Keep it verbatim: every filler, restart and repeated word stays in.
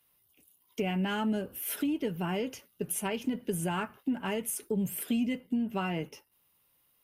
Der Name Friedewald bezeichnet besagten als umfriedeten Wald.